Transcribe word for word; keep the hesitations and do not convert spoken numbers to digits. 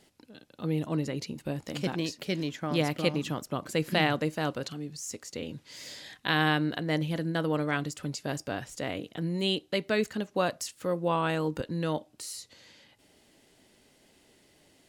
I mean, on his eighteenth birthday. In kidney fact. kidney transplant. Yeah, kidney transplant. Because they failed. Mm. They failed by the time he was sixteen. Um, and then he had another one around his twenty-first birthday. And the, they both kind of worked for a while, but not...